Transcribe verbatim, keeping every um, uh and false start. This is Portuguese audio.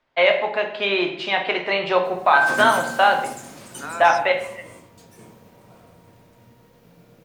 época que tinha aquele trem de ocupação, sabe? Da P S